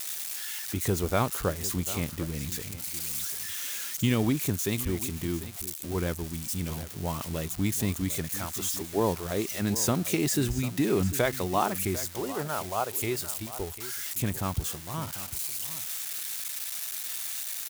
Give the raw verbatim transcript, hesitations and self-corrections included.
Because without Christ, we can't do anything. You know, we can think we can do whatever we, you know, want. Like, we think we can accomplish the world, right? And in some cases, we do. In fact, a lot of cases, believe it or not, a lot of cases, people can accomplish a lot.